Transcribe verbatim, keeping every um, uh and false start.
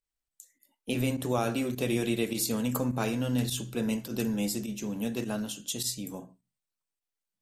Eventuali ulteriori revisioni compaiono nel supplemento del mese di giugno dell'anno successivo.